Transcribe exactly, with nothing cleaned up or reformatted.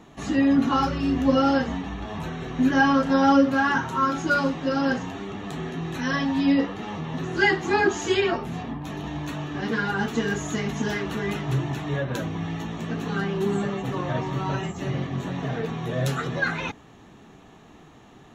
To Hollywood, they'll know that I'm so good. And you flip through shield. And I just say to them green. The money will go right in.